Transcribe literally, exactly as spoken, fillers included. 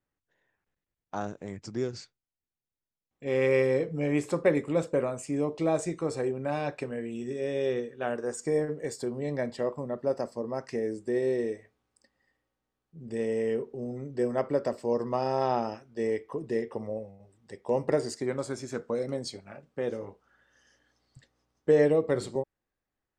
Ah, en estos días. Eh, me he visto películas, pero han sido clásicos. Hay una que me vi de... La verdad es que estoy muy enganchado con una plataforma que es de, de, un, de una plataforma de, co- de, como de compras. Es que yo no sé si se puede mencionar, pero, pero, pero supongo.